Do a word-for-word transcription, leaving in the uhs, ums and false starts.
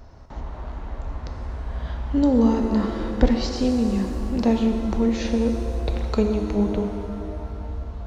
Ну ладно, прости меня, даже больше только не буду.